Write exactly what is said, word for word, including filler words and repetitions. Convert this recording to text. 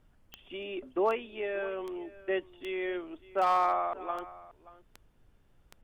Și doi, deci s-a lansat